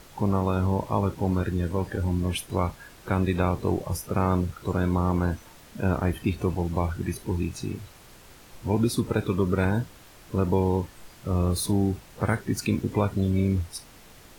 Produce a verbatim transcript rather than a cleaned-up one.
konalého, ale pomerne veľkého množstva kandidátov a strán, ktoré máme aj v týchto voľbách k dispozícii. Voľby sú preto dobré, lebo sú praktickým uplatnením